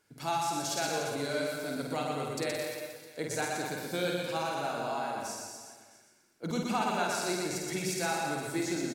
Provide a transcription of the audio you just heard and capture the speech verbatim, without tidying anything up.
who passed in the shadow of the earth and the brother of death, exacted the third part of our lives. A good part of our sleep is pieced out with vision